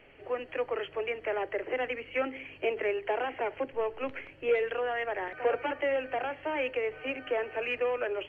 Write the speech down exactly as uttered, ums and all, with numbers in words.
Encuentro correspondiente a la tercera división entre el Tarrasa Fútbol Club y el Roda de Bará. Por parte del Tarrasa hay que decir que han salido los